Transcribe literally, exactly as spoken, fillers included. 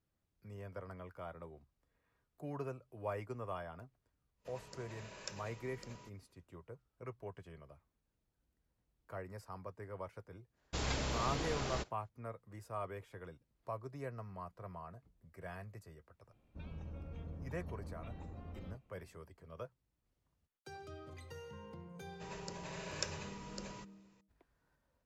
നിയന്ത്രണങ്ങൾ കാരണവും കൂടുതൽ വൈകുന്നതായാണ് ഓസ്ട്രേലിയൻ മൈഗ്രേഷൻ ഇൻസ്റ്റിറ്റ്യൂട്ട് റിപ്പോർട്ട് ചെയ്യുന്നത്. കഴിഞ്ഞ സാമ്പത്തിക വർഷത്തിൽ ആകെയുള്ള പാർട്ട്ണർ വിസ അപേക്ഷകളിൽ പകുതിയെണ്ണം മാത്രമാണ് ഗ്രാന്റ് ചെയ്യപ്പെട്ടത്. ഇതേക്കുറിച്ചാണ് ഇന്ന് പരിശോധിക്കുന്നത്.